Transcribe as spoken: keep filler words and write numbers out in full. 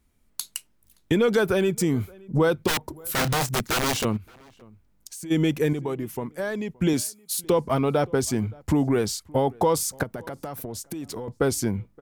e no get anything wey talk for dis declaration say make anybody from any place stop another person progress or cause katakata for state or person